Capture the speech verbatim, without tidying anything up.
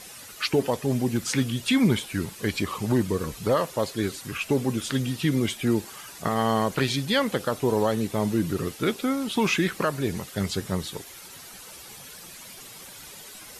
Что потом будет с легитимностью этих выборов, да, впоследствии, что будет с легитимностью а, президента, которого они там выберут, это, слушай, их проблема, в конце концов.